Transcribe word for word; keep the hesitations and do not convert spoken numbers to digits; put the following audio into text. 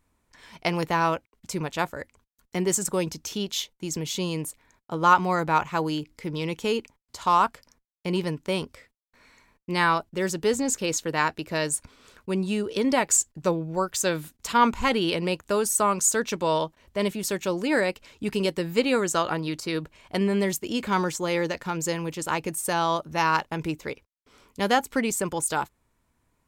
and without too much effort. And this is going to teach these machines a lot more about how we communicate, talk, and even think. Now, there's a business case for that because when you index the works of Tom Petty and make those songs searchable, then if you search a lyric, you can get the video result on YouTube. And then there's the e-commerce layer that comes in, which is I could sell that M P three. Now, that's pretty simple stuff.